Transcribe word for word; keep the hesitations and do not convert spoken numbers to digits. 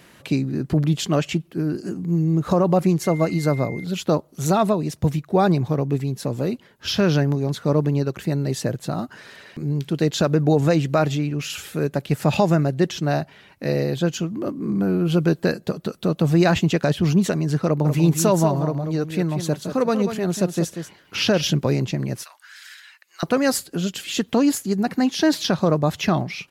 publiczności choroba wieńcowa i zawały. Zresztą zawał jest powikłaniem choroby wieńcowej, szerzej mówiąc choroby niedokrwiennej serca. Tutaj trzeba by było wejść bardziej już w takie fachowe, medyczne rzeczy, żeby te, to, to, to wyjaśnić, jaka jest różnica między chorobą, chorobą wieńcową a chorobą niedokrwienną serca. Choroba niedokrwienna serca jest, jest szerszym pojęciem nieco. Natomiast rzeczywiście to jest jednak najczęstsza choroba wciąż.